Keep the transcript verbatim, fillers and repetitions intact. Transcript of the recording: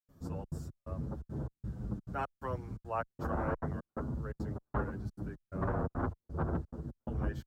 results. Um, not from lack of trying or racing hard. I just think uh, culmination